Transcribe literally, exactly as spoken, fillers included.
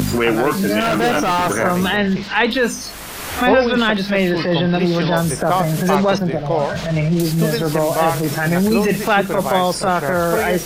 That's the way it works. No, that's awesome. And I just, my husband and I just made a decision that we were done stuffing because it wasn't going to work. I mean, he was miserable every time. And we did flag football, soccer, ice